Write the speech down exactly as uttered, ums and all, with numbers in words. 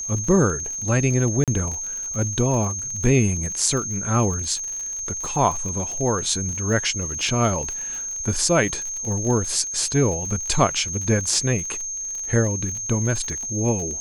a bird lighting in a window, a dog baying at certain hours, the cough of a horse in the direction of a child, the sight, or worse still, the touch of a dead snake, heralded domestic woe.